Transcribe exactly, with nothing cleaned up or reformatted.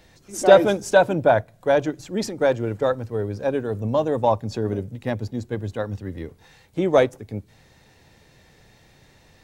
Stefan, Stefan Beck, graduate, recent graduate of Dartmouth, where he was editor of the mother of all conservative campus newspapers, Dartmouth Review. He writes the con